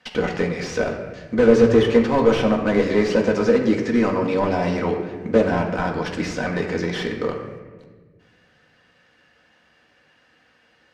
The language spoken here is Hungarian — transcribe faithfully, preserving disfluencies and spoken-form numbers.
történésszel. Bevezetésként hallgassanak meg egy részletet az egyik trianoni aláíró, Benárd Ágost visszaemlékezéséből.